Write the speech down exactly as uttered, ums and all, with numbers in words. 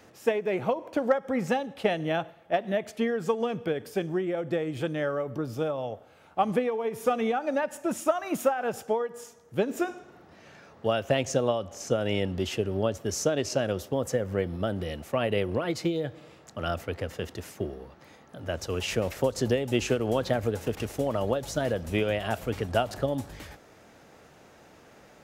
say they hope to represent Kenya at next year's Olympics in Rio de Janeiro, Brazil. I'm V O A's Sonny Young, and that's the sunny side of sports. Vincent? Well, thanks a lot, Sonny, and be sure to watch the sunny side of sports every Monday and Friday right here on Africa fifty-four. And that's our show for today. Be sure to watch Africa fifty-four on our website at voa africa dot com.